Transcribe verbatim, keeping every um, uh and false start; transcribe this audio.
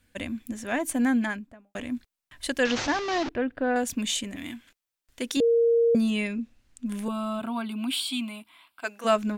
Называется она Нантамори. Все то же самое, только с мужчинами. Такие в роли мужчины, как главного